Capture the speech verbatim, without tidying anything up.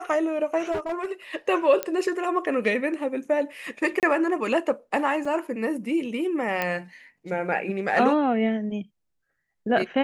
حلو راحتها غربت. طب وقلت لها شاطر، هما كانوا جايبينها بالفعل. الفكره بقى ان انا بقول لها طب انا عايزه اعرف الناس دي ليه ما ما, ما يعني ما قالوا. اه يعني لا